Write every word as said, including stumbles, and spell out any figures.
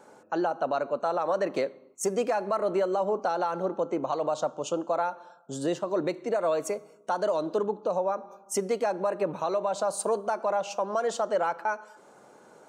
আল্লাহ তাবারক ওয়া তাআলা আমাদেরকে সিদ্দিক আকবর রাদিয়াল্লাহু তাআলা আনহুর প্রতি ভালোবাসা পোষণ করা, যে সকল ব্যক্তিরা রয়েছে তাদের অন্তর্ভুক্ত হওয়া, সিদ্দিক আকবরকে ভালোবাসা, শ্রদ্ধা করা, সম্মানের সাথে রাখা,